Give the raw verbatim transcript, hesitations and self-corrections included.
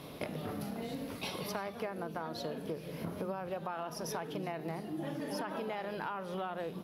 sahibkarla danışır, müqavilə bağlasın sakinlərlə, sakinlərin arzuları